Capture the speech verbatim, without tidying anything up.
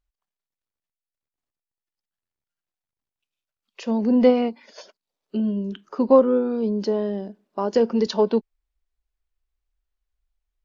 저 근데 음 그거를 이제 맞아요. 근데 저도